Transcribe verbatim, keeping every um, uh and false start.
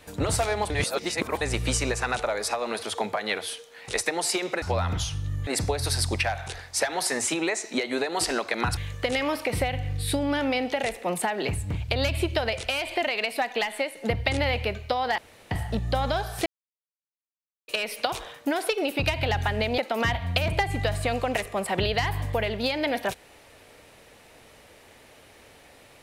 No sabemos qué roles difíciles han atravesado nuestros compañeros. Estemos siempre podamos, dispuestos a escuchar, seamos sensibles y ayudemos en lo que más. Tenemos que ser sumamente responsables. El éxito de este regreso a clases depende de que todas y todos se... Esto no significa que la pandemia tomar esta situación con responsabilidad por el bien de nuestra